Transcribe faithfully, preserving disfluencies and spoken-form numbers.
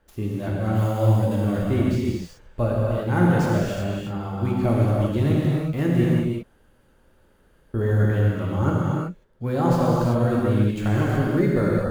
that run all over the Northeast. But in our discussion, uh, we cover the beginning and the career in Vermont. We also cover the triumphant rebirth